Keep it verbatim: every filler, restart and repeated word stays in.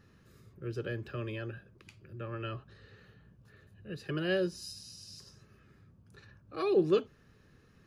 Or is it Antonio? I don't know. There's Jimenez. Oh, look.